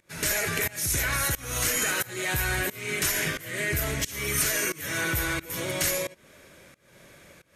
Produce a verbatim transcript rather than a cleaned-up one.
perché siamo italiani e non ci fermiamo.